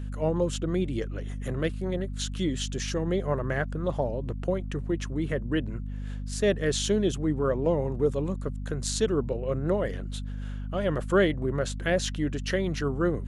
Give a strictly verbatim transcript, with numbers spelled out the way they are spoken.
almost immediately, and making an excuse to show me on a map in the hall the point to which we had ridden, said as soon as we were alone with a look of considerable annoyance, "I am afraid we must ask you to change your room."